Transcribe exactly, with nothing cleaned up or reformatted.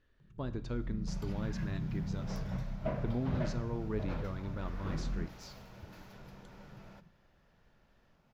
By the tokens the wise man gives us, the mourners are already going about my streets.